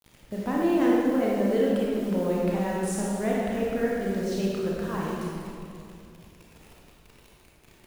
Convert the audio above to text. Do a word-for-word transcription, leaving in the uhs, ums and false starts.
The bunny uncle and the little kitten boy cut out some red paper in the shape of a kite.